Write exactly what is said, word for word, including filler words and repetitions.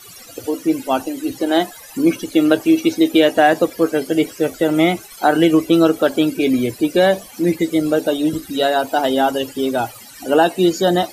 बहुत ही important question है। Mixed chamber use किस लिए किया जाता है? तो प्रोटेक्टेड स्ट्रक्चर में अर्ली रूटिंग और कटिंग के लिए, ठीक है, मिक्स्ड चेम्बर का यूज किया जाता है, याद रखिएगा। अगला क्वेश्चन है